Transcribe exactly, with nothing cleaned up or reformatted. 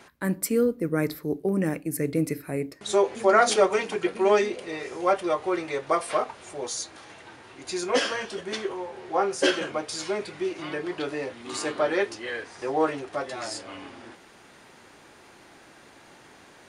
until the rightful owner is identified. So for us, we are going to deploy uh, what we are calling a buffer force. It is not going to be one-sided, but it is going to be in the middle there to separate the warring parties.